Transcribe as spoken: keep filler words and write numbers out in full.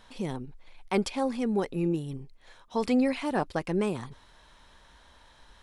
him and tell him what you mean, holding your head up like a man.